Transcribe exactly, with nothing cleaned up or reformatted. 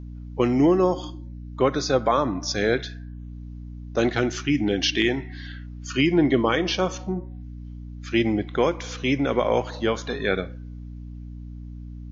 und nur noch Gottes Erbarmen zählt, dann kann Frieden entstehen. Frieden in Gemeinschaften, Frieden mit Gott, Frieden aber auch hier auf der Erde.